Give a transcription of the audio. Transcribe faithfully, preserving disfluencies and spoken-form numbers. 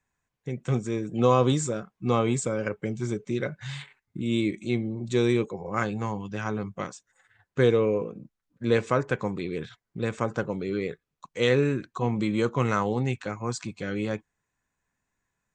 Entonces no avisa, no avisa, de repente se tira y, y yo digo como, ay, no, déjalo en paz. Pero le falta convivir, le falta convivir. Él convivió con la única husky que había